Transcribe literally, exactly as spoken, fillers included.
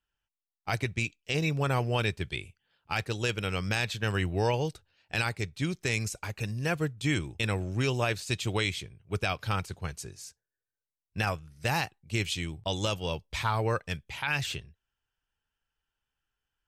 I could be anyone I wanted to be. I could live in an imaginary world, and I could do things I could never do in a real-life situation without consequences. Now that gives you a level of power and passion